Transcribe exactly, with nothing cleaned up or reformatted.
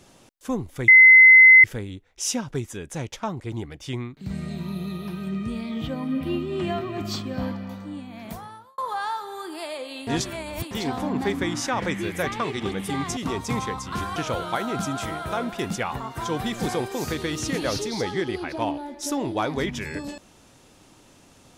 凤飞飞下辈子再唱给你们听。一年容易有秋天。应凤飞飞下辈子再唱给你们听纪念精选集这首怀念金曲单片价，首批附送凤飞飞限量精美月历海报，送完为止。